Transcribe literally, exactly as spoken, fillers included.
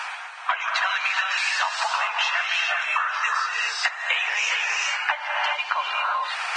Are you telling me that someone named Chef Shepard is an alien? A difficult